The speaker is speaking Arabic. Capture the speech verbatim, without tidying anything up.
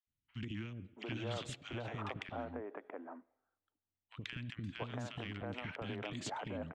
بالرياض لا يتكلم، وكان تمثالا صغيرا في أحد